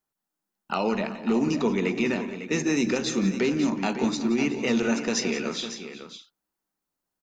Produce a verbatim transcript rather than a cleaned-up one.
Ahora, lo único que le queda es dedicar su empeño a construir el rascacielos.